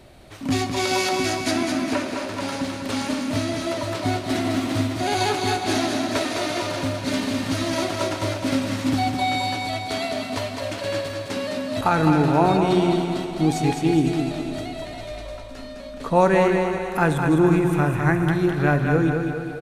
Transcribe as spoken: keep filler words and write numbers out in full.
ارمغان موسیقی کار از گروه فرهنگی رادیویی